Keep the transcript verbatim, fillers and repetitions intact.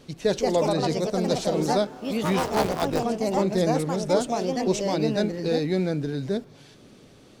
İhtiyaç olabilecek vatandaşlarımıza yüz on adet konteynerimiz de Osmaniye'den yönlendirildi.